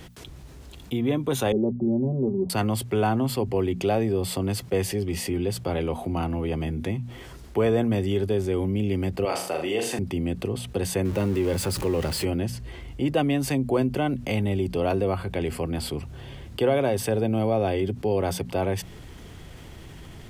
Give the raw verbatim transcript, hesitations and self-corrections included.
Y bien, pues ahí lo tienen. Los gusanos planos o policládidos son especies visibles para el ojo humano, obviamente. Pueden medir desde un milímetro hasta diez centímetros, presentan diversas coloraciones y también se encuentran en el litoral de Baja California Sur. Quiero agradecer de nuevo a Dair por aceptar